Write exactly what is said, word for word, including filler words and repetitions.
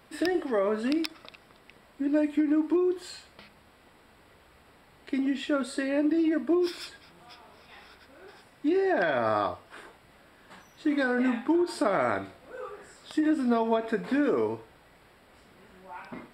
What do you think, Rosie? You like your new boots? Can you show Sandy your boots? Yeah. She got her new boots on. She doesn't know what to do.